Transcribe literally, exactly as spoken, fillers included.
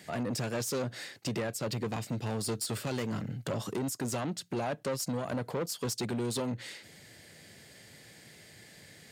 ein Interesse, die derzeitige Waffenpause zu verlängern. Doch insgesamt bleibt das nur eine kurzfristige Lösung.